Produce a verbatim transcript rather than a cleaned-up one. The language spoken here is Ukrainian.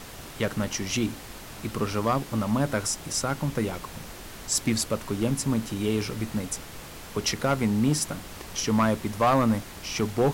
як на чужі, і проживав у наметах з Ісаком та Яковом, співспадкоємцями тієї ж обітниці. Бо чекав він міста, що має підвалини, що Бог